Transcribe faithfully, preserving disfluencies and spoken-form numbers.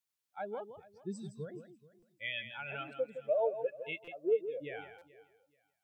I love this. This is great. And I don't know. It's well written. It, it, it, yeah.